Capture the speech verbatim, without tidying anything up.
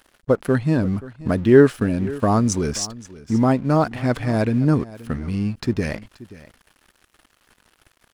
But for him, my dear friend Franz Liszt, you might not have had a note from me today.